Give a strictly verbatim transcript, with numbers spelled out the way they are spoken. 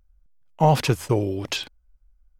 afterthought,